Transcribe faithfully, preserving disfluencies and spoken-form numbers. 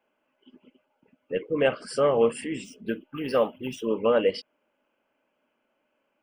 Les commerçants refusent de plus en plus souvent les chèques.